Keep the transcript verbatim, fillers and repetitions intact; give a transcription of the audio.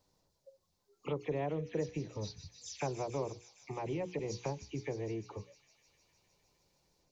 Procrearon tres hijos: Salvador, María Teresa y Federico.